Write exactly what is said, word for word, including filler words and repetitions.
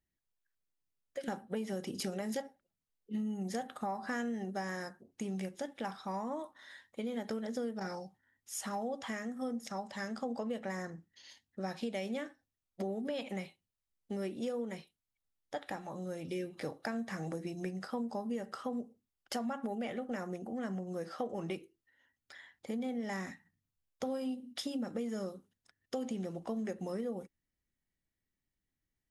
Tức là bây giờ thị trường đang rất ừm, rất khó khăn và tìm việc rất là khó. Thế nên là tôi đã rơi vào sáu tháng, hơn sáu tháng không có việc làm. Và khi đấy nhá, bố mẹ này, người yêu này, tất cả mọi người đều kiểu căng thẳng bởi vì mình không có việc, không, trong mắt bố mẹ lúc nào mình cũng là một người không ổn định. Thế nên là tôi khi mà bây giờ tôi tìm được một công việc mới rồi,